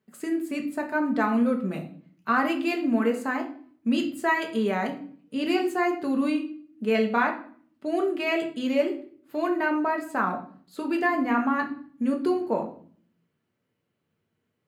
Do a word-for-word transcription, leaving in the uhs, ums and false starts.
vaccine ᱥᱤᱫ ᱥᱟᱠᱟᱢ download ᱢᱮ ᱟᱨᱮᱜᱮᱞ ᱢᱚᱬᱮ ᱥᱟᱭ, ᱢᱤᱫ ᱥᱟᱭ ᱮᱭᱟᱭ, ᱤᱨᱟᱹᱞ ᱥᱟᱭ ᱛᱩᱨᱩᱭ ᱜᱮᱞᱵᱟᱨ, ᱯᱩᱱ ᱜᱮᱞ ᱤᱨᱟᱹᱞ ᱯᱷᱳᱱ ᱱᱚᱢᱵᱚᱨ ᱥᱟᱣ ᱥᱩᱵᱤᱫᱷ ᱧᱟᱢᱟᱱ ᱧᱩᱛᱩᱢ ᱠᱚ